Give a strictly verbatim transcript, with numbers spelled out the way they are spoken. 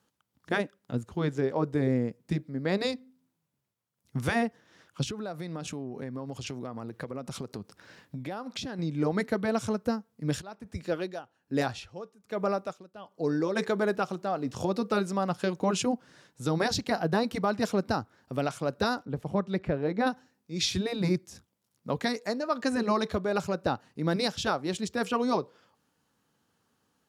אוקיי? אז קחו את זה עוד טיפ ממני, וחשוב להבין משהו מאוד מאוד חשוב גם על קבלת החלטות. גם כשאני לא מקבל החלטה, אם החלטתי כרגע להשהות את קבלת ההחלטה, או לא לקבל את ההחלטה, לדחות אותה לזמן אחר כלשהו, זה אומר שעדיין קיבלתי החלטה, אבל החלטה, לפחות לכרגע, היא שלילית. אוקיי? אין דבר כזה לא לקבל החלטה. אם אני עכשיו, יש לי שתי אפשרויות,